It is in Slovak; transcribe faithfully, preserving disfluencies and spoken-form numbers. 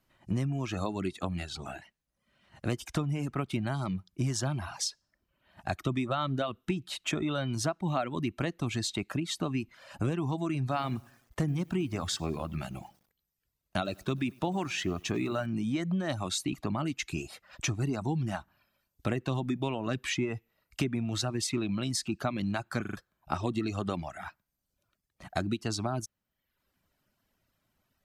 Nemôže hovoriť o mne zlé. Veď kto nie je proti nám, je za nás. A kto by vám dal piť, čo i len za pohár vody, pretože ste Kristovi, veru hovorím vám, ten nepríde o svoju odmenu. Ale kto by pohoršil, čo i len jedného z týchto maličkých, čo veria vo mňa, pre toho by bolo lepšie, keby mu zavesili mlynský kameň na krk a hodili ho do mora. Ak by ťa z vás